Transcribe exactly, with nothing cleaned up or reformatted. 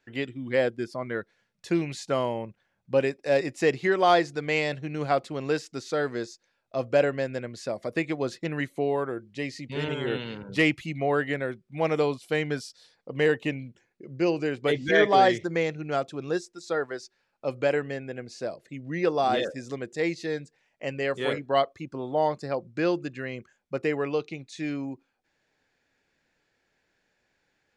forget who had this on their tombstone, but it uh, it said, "Here lies the man who knew how to enlist the service of better men than himself." I think it was Henry Ford or J C Penney mm. or J P Morgan or one of those famous American builders. But exactly. Here lies the man who knew how to enlist the service of better men than himself. He realized yeah. his limitations, and therefore yeah. he brought people along to help build the dream, but they were looking to